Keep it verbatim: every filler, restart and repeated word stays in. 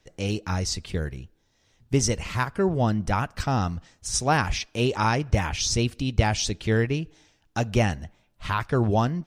A I security. Visit HackerOne.com slash AI dash safety dash security. Again, HackerOne